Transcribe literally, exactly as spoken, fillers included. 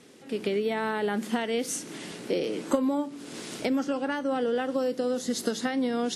que quería lanzar es eh, cómo hemos logrado a lo largo de todos estos años